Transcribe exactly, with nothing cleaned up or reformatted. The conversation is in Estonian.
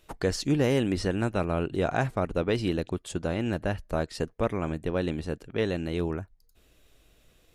kes üle-eelmisel nädalal ja ähvardab esile kutsuda ennetähtaegsed parlamendivalimised veel enne jõule.